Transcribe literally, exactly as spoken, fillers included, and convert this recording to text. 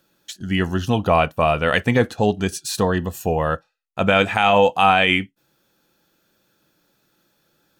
the original Godfather. I think I've told this story before about how I